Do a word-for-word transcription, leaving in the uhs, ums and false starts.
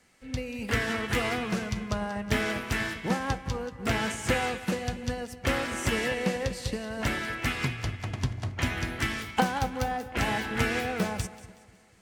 Need of a reminder why I put myself in this position. I'm right back where I